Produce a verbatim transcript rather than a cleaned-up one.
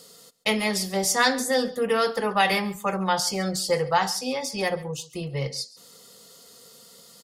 En els vessants del turó trobarem formacions herbàcies i arbustives.